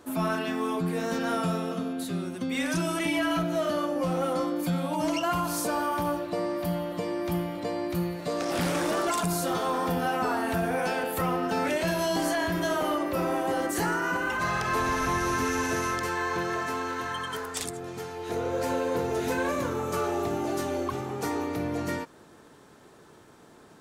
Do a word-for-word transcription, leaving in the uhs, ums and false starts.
Finally woken up to the beauty of the world through a love song, through a love song that I heard from the rivers and the birds.